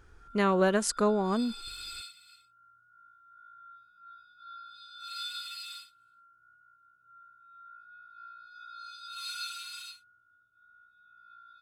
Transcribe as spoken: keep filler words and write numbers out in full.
Now let us go on.